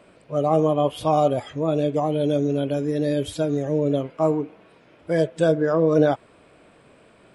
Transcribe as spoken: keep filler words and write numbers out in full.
والعمل الصالح، وأن يجعلنا من الذين يستمعون القول ويتبعون